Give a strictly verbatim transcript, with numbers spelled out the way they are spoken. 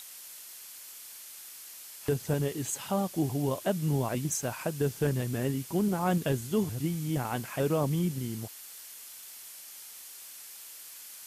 حدثنا إسحاق هو ابن عيسى حدثنا مالك عن الزهري عن حرام بن